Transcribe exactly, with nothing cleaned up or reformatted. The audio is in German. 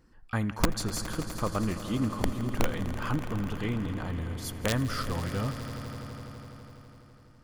Ein kurzes Skript verwandelt jeden Computer in Handumdrehen in eine Spam-Schleuder.